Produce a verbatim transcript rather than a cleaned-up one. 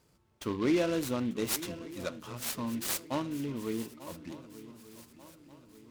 To realize one's destiny is a person's only real ability.